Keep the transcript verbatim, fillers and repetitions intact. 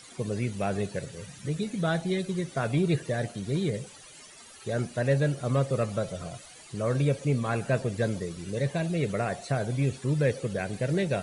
को मज़ीद वाज़ेह कर दें। देखिए कि बात यह है कि जो ताबीर इख्तियार की गई है कि अन तलदल अमत रब्बतहा, लौंडी अपनी मालका को जन्म देगी, मेरे ख्याल में ये बड़ा अच्छा अदबी उस्लूब है इसको बयान करने का।